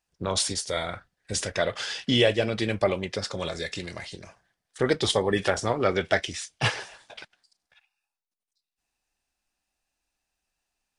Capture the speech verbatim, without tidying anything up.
No, sí está, está caro. Y allá no tienen palomitas como las de aquí, me imagino. Creo que tus favoritas, ¿no? Las de Takis.